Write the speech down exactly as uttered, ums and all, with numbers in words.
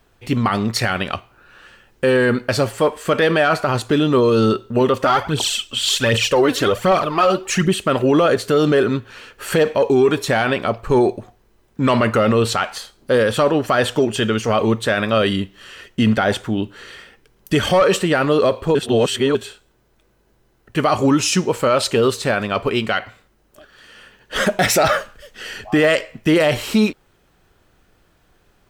rigtig mange terninger. Øh, altså for, for dem af os, der har spillet noget World of Darkness slash Storyteller før, er det meget typisk, man ruller et sted mellem fem og otte terninger på, når man gør noget sejt. Øh, så er du faktisk god til det, hvis du har otte terninger i, i en dice pool. Det højeste, jeg nåede op på, det var at rulle syvogfyrre skadesterninger på én gang. Altså, det er, det er helt